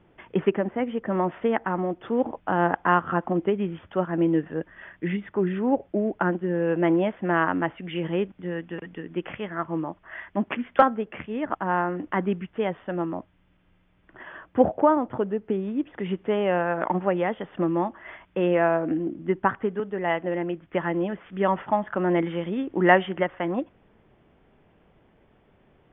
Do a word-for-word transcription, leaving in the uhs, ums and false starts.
Et c'est comme ça que j'ai commencé à mon tour euh, à raconter des histoires à mes neveux, jusqu'au jour où un de ma nièce m'a, m'a suggéré de, de, de, d'écrire un roman. Donc l'histoire d'écrire euh, a débuté à ce moment. Pourquoi entre deux pays? Parce que j'étais euh, en voyage à ce moment, et euh, de part et d'autre de la, de la Méditerranée, aussi bien en France comme en Algérie, où là j'ai de la famille.